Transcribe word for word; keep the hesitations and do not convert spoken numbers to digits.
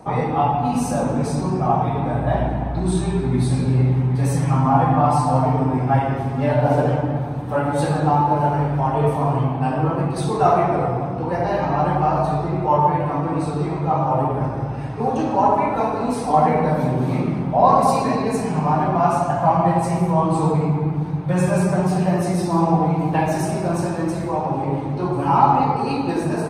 आपकी सर्विस को टारगेट करता है दूसरे प्रोड्यूसर के। जैसे हमारे पास ऑडिट हो गई, भाई मेरा कजन प्रोड्यूसर में काम कर रहा है, ऑडिट फॉर्म है, मैंने बोला कि किसको टारगेट करो, तो कहता है हमारे पास जितनी कॉर्पोरेट कंपनीज होती है उनका ऑडिट करते हैं। तो वो जो कॉर्पोरेट कंपनीज ऑडिट कर रही होगी और इसी तरीके से हमारे पास अकाउंटेंसी फर्म्स होगी, बिजनेस कंसल्टेंसी फर्म होगी, टैक्सेस की कंसल्टेंसी फर्म होगी, तो वहाँ पे एक बिजनेस